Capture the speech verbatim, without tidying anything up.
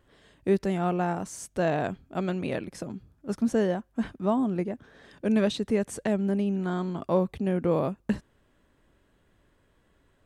Utan jag har läst eh, ja, men mer liksom, vad ska man säga, vanliga universitetsämnen innan och nu då